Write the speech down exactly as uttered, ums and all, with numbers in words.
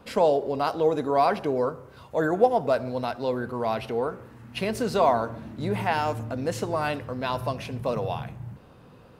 control will not lower the garage door, or your wall button will not lower your garage door, chances are you have a misaligned or malfunctioned photo eye.